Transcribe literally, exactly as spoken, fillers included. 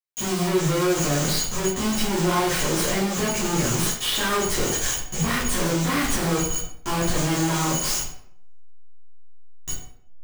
He revolvers, repeating rifles and gatling guns shouted, "Battle! Battle!" out of their mouths.